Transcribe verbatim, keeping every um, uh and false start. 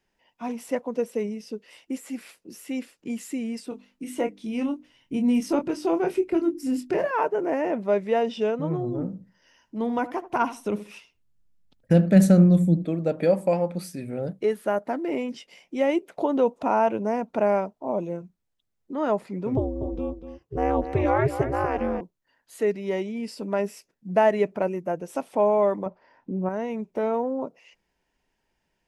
Ai, se acontecer isso, e se, f- se, f- e se isso, e se aquilo, e nisso a pessoa vai ficando desesperada, né? Vai viajando num, Uhum. numa catástrofe. Sempre pensando no futuro da pior forma possível, né? Exatamente. E aí, quando eu paro, né, para, olha, não é o fim do mundo, né? O pior cenário seria isso, mas daria para lidar dessa forma, né? Então,